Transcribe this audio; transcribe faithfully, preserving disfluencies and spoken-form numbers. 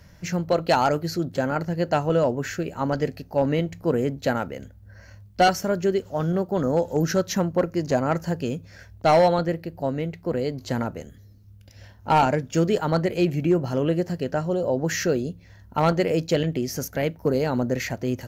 সম্পর্কে আরও কিছু জানার থাকে তাহলে অবশ্যই আমাদেরকে কমেন্ট করে জানাবেন। তাছাড়া যদি অন্য কোনো ঔষধ সম্পর্কে জানার থাকে তাও আমাদেরকে কমেন্ট করে জানাবেন। আর যদি আমাদের এই ভিডিও ভালো লেগে থাকে তাহলে অবশ্যই আমাদের এই চ্যানেলটি সাবস্ক্রাইব করে আমাদের সাথেই থাকুন।